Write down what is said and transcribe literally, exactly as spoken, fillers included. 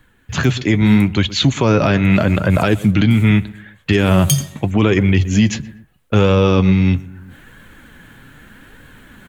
trifft eben durch Zufall einen, einen, einen alten Blinden, der, obwohl er eben nicht sieht, ähm,